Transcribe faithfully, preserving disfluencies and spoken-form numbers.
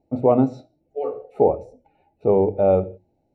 Miss Warnes? Four. Four. So uh,